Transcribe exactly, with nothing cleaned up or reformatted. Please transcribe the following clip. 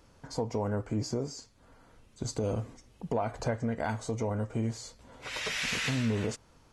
Axle joiner pieces. Just a black Technic axle joiner piece. Move this